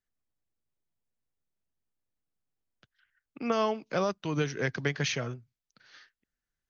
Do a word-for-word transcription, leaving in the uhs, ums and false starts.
Não, ela toda é bem cacheada.